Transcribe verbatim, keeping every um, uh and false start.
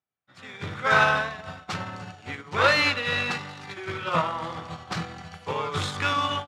To cry, you waited too long for school.